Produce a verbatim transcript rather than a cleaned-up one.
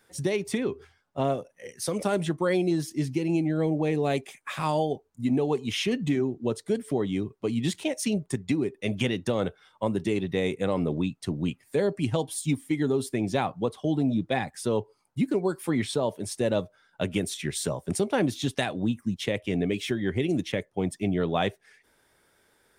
day too. Uh, sometimes your brain is is getting in your own way, like how you know what you should do, what's good for you, but you just can't seem to do it and get it done on the day-to-day and on the week-to-week. Therapy helps you figure those things out, what's holding you back, so you can work for yourself instead of against yourself. And sometimes it's just that weekly check-in to make sure you're hitting the checkpoints in your life